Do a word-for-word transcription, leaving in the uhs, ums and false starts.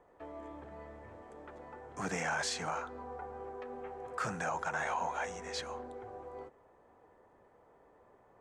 腕や足は組んでおかない方がいいでしょう。